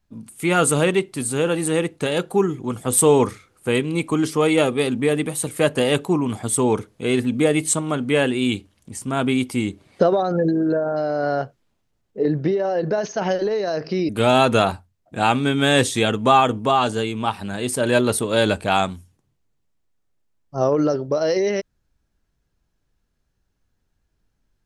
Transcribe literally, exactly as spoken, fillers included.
فيها ظاهرة الظاهرة دي ظاهرة تآكل وانحسار، فاهمني؟ كل شوية بي- البيئة دي بيحصل فيها تآكل وانحسار. إيه البيئة دي تسمى البيئة الإيه؟ اسمها بيئة إيه؟ طبعا ال- البيئة البيئة الساحلية أكيد. جدع يا عم. ماشي، أربعة أربعة زي ما احنا. اسأل يلا سؤالك يا عم. هقول لك بقى إيه.